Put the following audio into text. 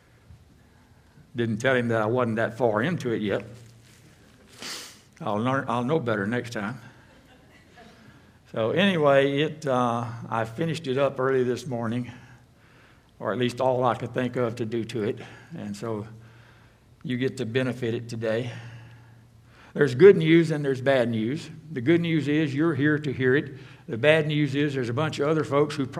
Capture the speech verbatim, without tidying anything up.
Didn't tell him that I wasn't that far into it yet. I'll learn. I'll know better next time. So anyway, it uh, I finished it up early this morning, or at least all I could think of to do to it. And so you get to benefit it today. There's good news and there's bad news. The good news is you're here to hear it. The bad news is there's a bunch of other folks who probably